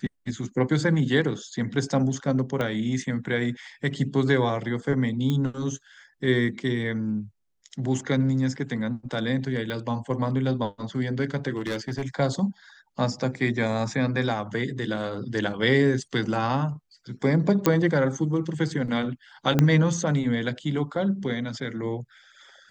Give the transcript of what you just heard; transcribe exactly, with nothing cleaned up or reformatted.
y sus propios semilleros. Siempre están buscando por ahí, siempre hay equipos de barrio femeninos eh, que mm, buscan niñas que tengan talento y ahí las van formando y las van subiendo de categoría, si es el caso, hasta que ya sean de la B, de la, de la B, después la A. Pueden, pa- pueden llegar al fútbol profesional, al menos a nivel aquí local, pueden hacerlo